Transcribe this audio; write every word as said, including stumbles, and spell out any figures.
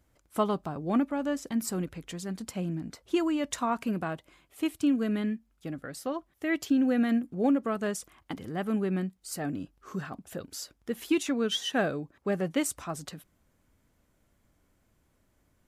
followed by Warner Brothers and Sony Pictures Entertainment. Here we are talking about fifteen women, Universal, thirteen women, Warner Brothers, and eleven women, Sony, who helped films. The future will show whether this positive